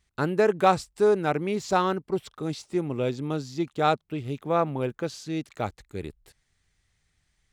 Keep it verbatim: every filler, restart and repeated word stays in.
اندر گژھ تہٕ نرمی سان پرُٛژھ کٲنٛسہِ تہِ مُلٲزِمس زِ کیٛاہ تُہۍ ہیٚکوا مٲلکس سۭتۍ کتھ کٔرتھ۔